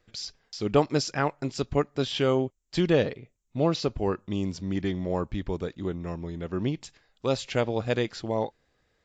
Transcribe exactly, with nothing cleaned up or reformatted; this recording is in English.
So don't miss out and support the show today. More support means meeting more people that you would normally never meet, less travel headaches while